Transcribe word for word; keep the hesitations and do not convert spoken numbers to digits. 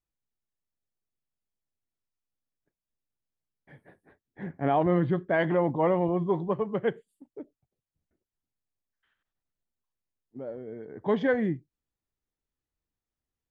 انا عمري ما شفت عجله مكونه من رز وخضار بس. لا، كشري.